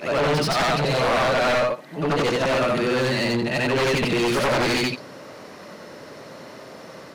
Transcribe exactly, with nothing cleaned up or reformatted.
like when talking about what they tell you and, and what they do for me.